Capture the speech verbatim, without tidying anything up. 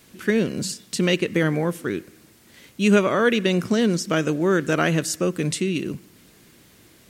prunes to make it bear more fruit. You have already been cleansed by the word that I have spoken to you.